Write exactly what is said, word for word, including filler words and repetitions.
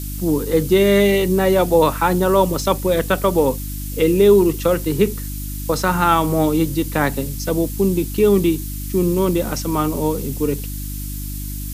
sappo e jeenayaɓo ha ñalowma sappo e tatoɓo e lewru colte hikka ko saha mo yejjittake sabu pundi kewndi cunnodi asaman o e gureki